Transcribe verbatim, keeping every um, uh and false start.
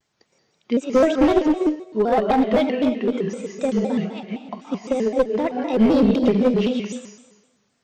Disbursement were embedded into the system by officers without any interventions.